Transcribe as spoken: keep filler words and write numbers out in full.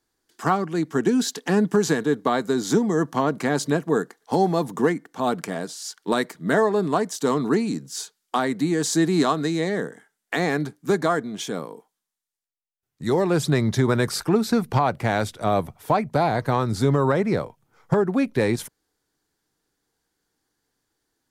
Proudly produced and presented by the Zoomer Podcast Network, home of great podcasts like Marilyn Lightstone Reads, Idea City on the Air, and The Garden Show. You're listening to an exclusive podcast of Fight Back on Zoomer Radio, heard weekdays